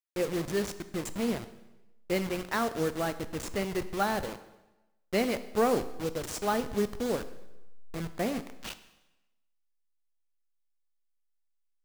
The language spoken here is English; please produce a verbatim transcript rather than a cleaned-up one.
It resisted his hand, bending outward like a distended bladder. Then it broke with a slight report and vanished.